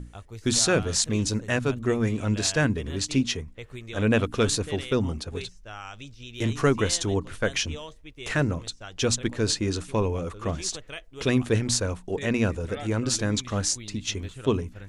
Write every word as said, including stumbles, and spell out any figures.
whose service means an ever-growing understanding of his teaching and an ever-closer fulfillment of it, in progress toward perfection, cannot, just because he is a follower of Christ, claim for himself or any other that he understands Christ's teaching fully